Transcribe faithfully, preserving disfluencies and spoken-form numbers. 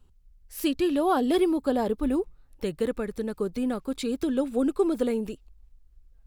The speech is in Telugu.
సిటీలో అల్లరిమూకల అరుపులు దగ్గర పడుతున్న కొద్దీ నాకు చేతుల్లో వణుకు మొదలైంది.